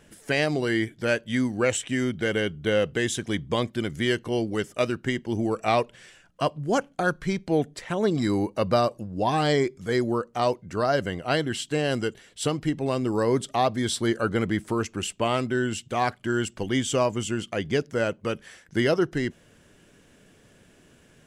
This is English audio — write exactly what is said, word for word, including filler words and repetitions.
family that you rescued that had uh, basically bunked in a vehicle with other people who were out. Uh, what are people telling you about why they were out driving? I understand that some people on the roads obviously are going to be first responders, doctors, police officers. I get that. But the other people...